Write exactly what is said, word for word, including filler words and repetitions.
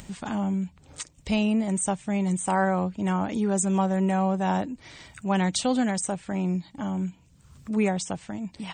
um, pain and suffering and sorrow. You know, you as a mother know that when our children are suffering, um, we are suffering. Yeah.